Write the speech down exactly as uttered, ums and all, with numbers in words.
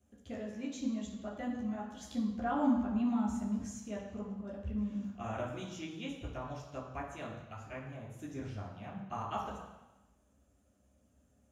Какие различия между патентом и авторским правом, помимо самих сфер, грубо говоря, применения? А, различия есть, потому что патент охраняет содержание, а авторский